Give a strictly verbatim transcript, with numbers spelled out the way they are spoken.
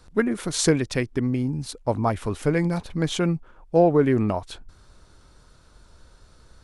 Will you facilitate the means of my fulfilling that mission, or will you not?